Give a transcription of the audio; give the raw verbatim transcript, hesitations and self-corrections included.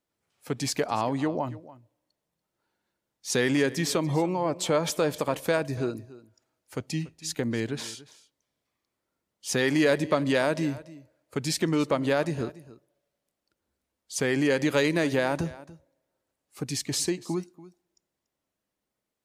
for de skal arve jorden. Salige er de, som hungrer og tørster efter retfærdigheden, for de skal mættes. Salige er de barmhjertige, for de skal møde barmhjertighed. Salige er de rene af hjertet, for de skal se Gud.